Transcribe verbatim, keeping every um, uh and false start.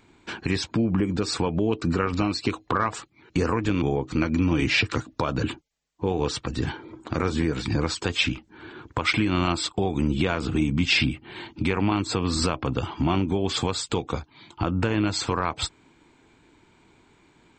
республик до свобод, гражданских прав и родину на гноище, как падаль. О, Господи, разверзни, расточи. Пошли на нас огонь, язвы и бичи, германцев с запада, монгол с востока, отдай нас в рабство.